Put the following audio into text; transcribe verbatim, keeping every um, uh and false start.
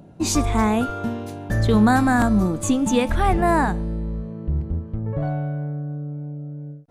电视台，祝妈妈母亲节快乐！